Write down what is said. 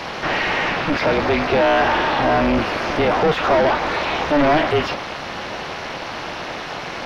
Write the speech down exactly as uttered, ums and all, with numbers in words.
Looks like a big uh, um, yeah, horse collar. Anyway, it's